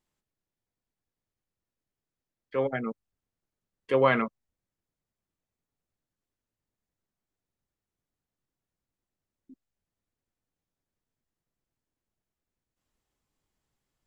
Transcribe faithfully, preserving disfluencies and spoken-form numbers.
Qué bueno, qué bueno.